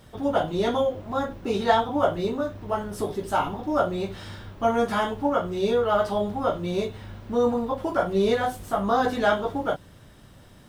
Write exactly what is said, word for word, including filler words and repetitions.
พูดแบบนี้เมื่อเมื่อปีที่แล้วก็พูดแบบนี้เมื่อวันศุกร์สิบสามก็พูดแบบนี้วันวาเลนไทน์มึงพูดแบบนี้ลอยกระทงพูดแบบนี้มือมึงก็พูดแบบนี้แล้วซัมเมอร์ที่แล้วมึงก็พูดแบบ